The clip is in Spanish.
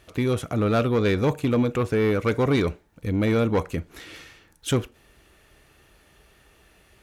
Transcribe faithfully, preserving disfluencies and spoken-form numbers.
partidos a lo largo de dos kilómetros de recorrido en medio del bosque. Se